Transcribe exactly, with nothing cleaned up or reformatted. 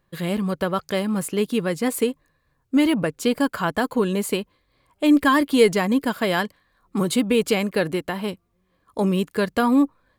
غیر متوقع مسئلے کی وجہ سے میرے بچے کا کھاتہ کھولنے سے انکار کیے جانے کا خیال مجھے بے چین کر دیتا ہے۔ امید کرتا ہوں